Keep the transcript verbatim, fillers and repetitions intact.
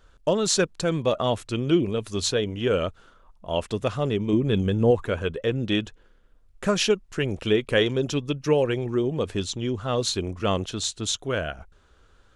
On a September afternoon of the same year, after the honeymoon in Minorca had ended, Cushat Prinkly came into the drawing-room of his new house in Grantchester Square.